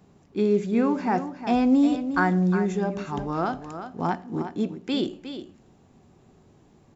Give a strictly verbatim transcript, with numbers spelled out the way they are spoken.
If you have any unusual power, what would it be?